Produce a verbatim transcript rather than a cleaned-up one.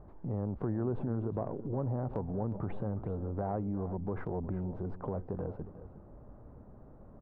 And for your listeners, about one half of one percent of the value of a bushel of beans is collected as a